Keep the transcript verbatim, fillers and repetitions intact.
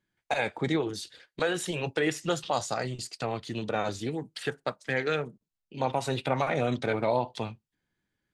É, curioso. Mas assim, o preço das passagens que estão aqui no Brasil, você pa- pega uma passagem para Miami, para Europa.